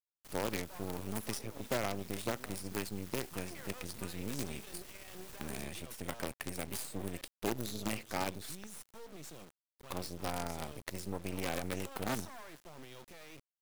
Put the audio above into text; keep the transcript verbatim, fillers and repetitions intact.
história por não ter se recuperado desde a crise de dois mil e oito. Né? A gente teve aquela crise absurda que todos os mercados, por causa da crise imobiliária americana,